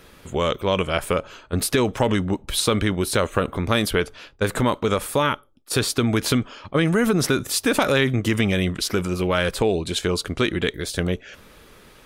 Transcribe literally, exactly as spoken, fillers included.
work, a lot of effort, and still probably some people would still have complaints with, they've come up with a flat system with some, I mean, Riven, still the fact they're even giving any slivers away at all just feels completely ridiculous to me.